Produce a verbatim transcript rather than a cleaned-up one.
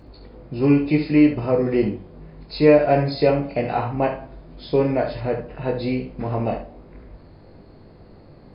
Zulkifli Baharudin, Chia Ann Siang and Ahmad Sonhaj Haji Mohamad.